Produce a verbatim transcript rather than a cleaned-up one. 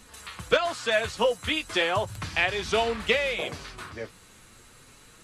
Bell says he'll beat Dale at his own game.